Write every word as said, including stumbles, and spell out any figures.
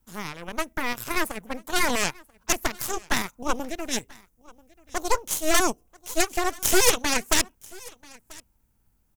ผ่าเลยวะแม่งปลาข้าวใส่กูเป็นก้อนเลยไอ้สัตว์เข้าปากกูมึงก็ดูดิแล้วกูต้องเคี้ยวเคี้ยวแค่นั้นขี้ออกมาสัตว์